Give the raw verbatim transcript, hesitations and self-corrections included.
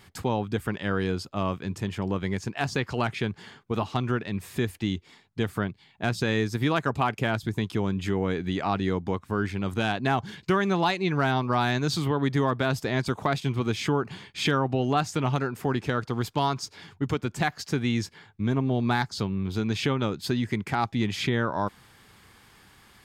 twelve different areas of intentional living. It's an essay collection with one hundred fifty different essays. If you like our podcast, we think you'll enjoy the audiobook version of that. Now, during the lightning round, Ryan, this is where we do our best to answer questions with a short, shareable, less than one hundred forty character response. We put the text to these minimal maxims in the show notes so you can copy and share our